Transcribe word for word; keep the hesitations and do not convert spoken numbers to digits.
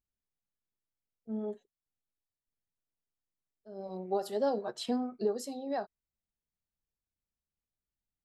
嗯，呃，我觉得我听流行音乐